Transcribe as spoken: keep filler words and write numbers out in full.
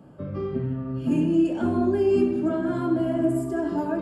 He only promised a heart